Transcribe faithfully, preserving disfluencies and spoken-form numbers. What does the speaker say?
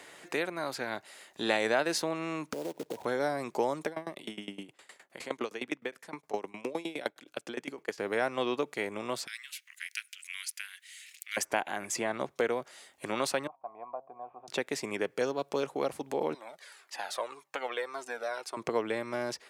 eterna, o sea, la edad es un todo que te juega en contra. Y ejemplo, David Beckham, por muy atlético que se vea, no dudo que en unos años, porque ahorita pues, no está no está anciano, pero en unos años también va a tener sus achaques y ni de pedo va a poder jugar fútbol, ¿no? O sea, son problemas de edad, son problemas